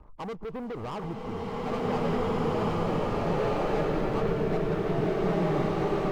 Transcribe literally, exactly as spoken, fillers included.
আমার প্রচন্ড রাগ হচ্ছিল।